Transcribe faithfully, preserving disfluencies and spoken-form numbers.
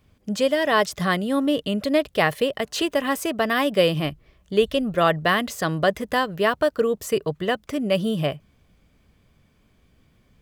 जिला राजधानियों में इंटरनेट कैफ़े अच्छी तरह से बनाए गए हैं, लेकिन ब्रॉडबैंड संबद्धता व्यापक रूप से उपलब्ध नहीं है।